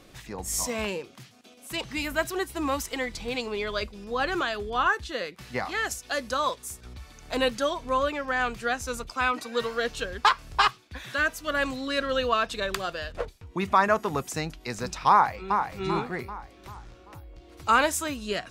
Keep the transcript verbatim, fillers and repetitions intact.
Field song. Same. Same, because that's when it's the most entertaining, when you're like, what am I watching? Yeah. Yes, adults. An adult rolling around dressed as a clown to Little Richard. That's what I'm literally watching. I love it. We find out the lip sync is a tie. Mm-hmm. I do agree. Honestly, yes.